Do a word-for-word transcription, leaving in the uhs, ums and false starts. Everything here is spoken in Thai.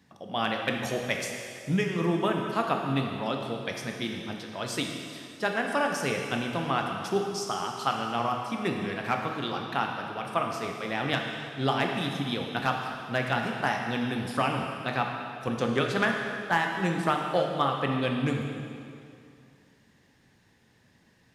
ออกมาเนี่ยเป็นโคเปกซ์หนึ่งรูเบิลเท่ากับหนึ่งร้อยโคเปกซ์ในปีหนึ่งพันเจ็ดร้อยสี่จากนั้นฝรั่งเศสอันนี้ต้องมาถึงช่วงสาธารณรัฐที่หนึ่งเลยนะครับก็คือหลังการปฏิวัติฝรั่งเศสไปแล้วเนี่ยหลายปีทีเดียวนะครับในการที่แตกเงินหนึ่งฟรังนะครับคนจนเยอะใช่ไหมแตกหนึ่งฟรังออกมาเป็นเงินหนึ่ง